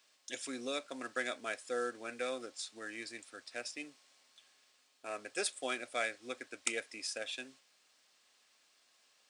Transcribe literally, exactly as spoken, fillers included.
if we look, I'm going to bring up my third window that's we're using for testing. Um, at this point, if I look at the B F D session,